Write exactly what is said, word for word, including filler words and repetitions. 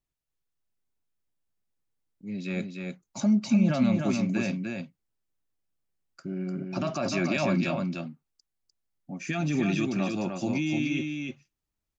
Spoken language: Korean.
이게 이제 이제 컨팅이라는 곳인데, 곳인데 그 바닷가, 바닷가 지역이야, 완전. 완전. 어, 휴양지고 리조트라서, 리조트라서 거기, 거기